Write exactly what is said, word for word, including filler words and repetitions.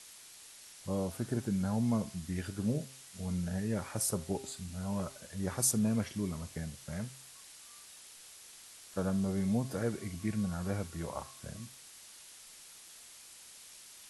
اه فكرة ان هما بيخدموه، وان هي حاسة ببؤس، ان هو هي حاسة ان هي مشلولة مكانه، فاهم؟ فلما بيموت عبء كبير من عليها بيقع، فاهم؟